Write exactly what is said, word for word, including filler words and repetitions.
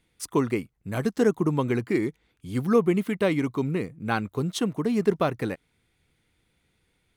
கொள்கை நடுத்தர குடும்பங்களுக்கு இவ்ளோ பெனிஃபிட்டா இருக்கும்னு நான் கொஞ்சம் கூட எதிர்பார்க்கல.